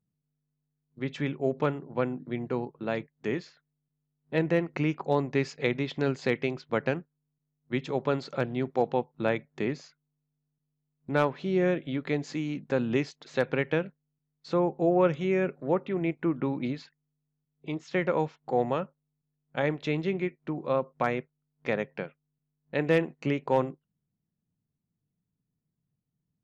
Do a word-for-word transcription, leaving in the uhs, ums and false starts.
which will open one window like this, and then click on this additional settings button, which opens a new pop-up like this. Now here you can see the list separator. So over here what you need to do is, instead of comma, I am changing it to a pipe character, and then click on